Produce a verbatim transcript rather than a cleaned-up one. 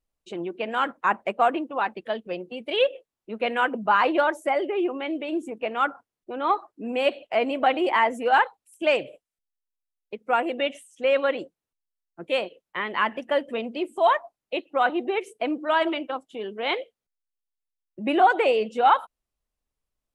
You cannot, according to Article twenty-three, you cannot buy or sell the human beings. You cannot, you know, make anybody as your slave. It prohibits slavery. Okay. And Article twenty-four, it prohibits employment of children below the age of